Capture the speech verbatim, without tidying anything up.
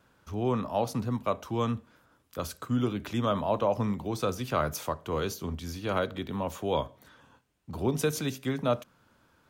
hohen Außentemperaturen das kühlere Klima im Auto auch ein großer Sicherheitsfaktor ist und die Sicherheit geht immer vor. Grundsätzlich gilt natürlich,